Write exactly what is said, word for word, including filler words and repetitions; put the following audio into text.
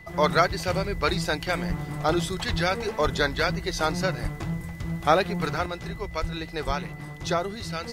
और राज्यसभा में बड़ी संख्या में अनुसूचित जाति और जनजाति के सांसद हैं। हालांकि प्रधानमंत्री को पत्र लिखने वाले चारों ही सांसद